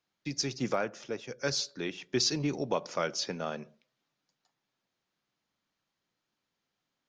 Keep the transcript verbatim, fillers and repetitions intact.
Zieht sich die Waldfläche östlich bis in die Oberpfalz hinein.